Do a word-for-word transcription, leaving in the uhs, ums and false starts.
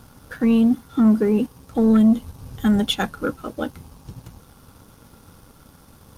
Ukraine, Hungary, Poland, and the Czech Republic.